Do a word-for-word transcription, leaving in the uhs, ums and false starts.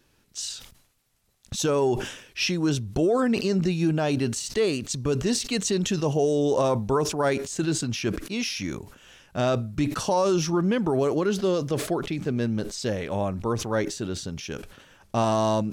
So she was born in the United States, but this gets into the whole uh, birthright citizenship issue. Uh, because remember, what what does the, the fourteenth Amendment say on birthright citizenship? Um,